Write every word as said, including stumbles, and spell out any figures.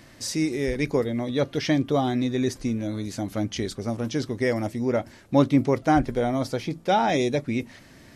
Si eh, ricorrono gli ottocento anni dell'estinzione di San Francesco, San Francesco che è una figura molto importante per la nostra città, e da qui